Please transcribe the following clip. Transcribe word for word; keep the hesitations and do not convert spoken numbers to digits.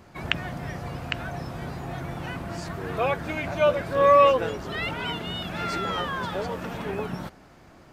Talk to each other, girls.